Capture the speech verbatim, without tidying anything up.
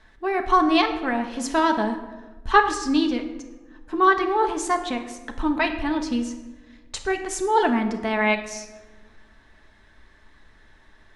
Whereupon the Emperor, his father, published an edict commanding all his subjects, upon great penalties, to break the smaller end of their eggs.